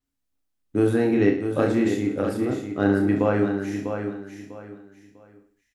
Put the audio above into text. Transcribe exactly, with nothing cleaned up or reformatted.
Gözden ilgili acı eşiği arasında aynen bir bağ yokmuş.